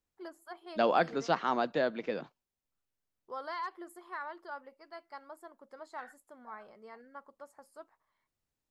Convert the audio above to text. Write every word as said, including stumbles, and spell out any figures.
الاكل الصحي لو اللي اكل صح عملتها قبل كده. والله اكل صحي عملته قبل كده، كان مثلا كنت ماشيه على سيستم معين. يعني انا كنت اصحى الصبح